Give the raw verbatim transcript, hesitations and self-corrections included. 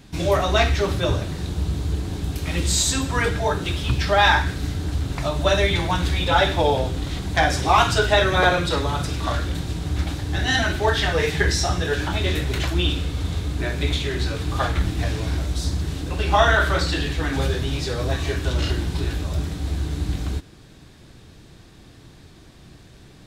more electrophilic. And it's super important to keep track of whether your one three dipole has lots of heteroatoms or lots of carbon. And then, unfortunately, there's some that are kind of in between, that mixtures of carbon and heteroatoms. It'll be harder for us to determine whether these are electrophilic or nucleophilic.